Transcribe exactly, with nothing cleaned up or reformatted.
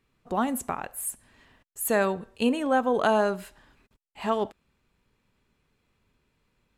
blind spots. So any level of help